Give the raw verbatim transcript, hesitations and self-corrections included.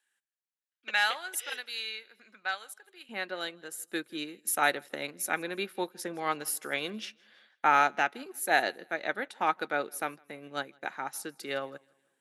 Mel is gonna be Mel is gonna be handling the spooky side of things. I'm gonna be focusing more on the strange. Uh, that being said, if I ever talk about something like that has to deal with